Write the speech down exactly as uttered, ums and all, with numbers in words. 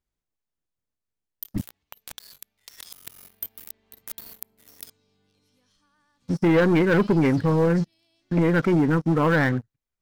Thì anh nghĩ là rút kinh nghiệm thôi. Anh nghĩ là cái gì nó cũng rõ ràng.